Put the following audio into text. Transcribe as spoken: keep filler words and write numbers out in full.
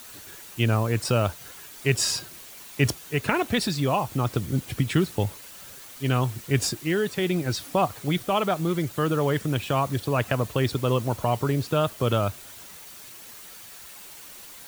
You know, it's uh, it's it's it kind of pisses you off, not to, to be truthful. You know, it's irritating as fuck. We've thought about moving further away from the shop just to like have a place with a little bit more property and stuff, but uh,